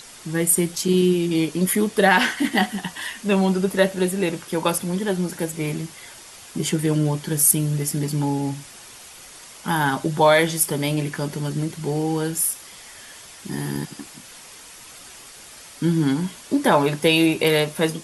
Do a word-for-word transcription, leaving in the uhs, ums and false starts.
vai ser te infiltrar no mundo do trap brasileiro, porque eu gosto muito das músicas dele. Deixa eu ver um outro assim, desse mesmo. Ah, o Borges também, ele canta umas muito boas. Ah, uhum. Então, ele tem. Ele faz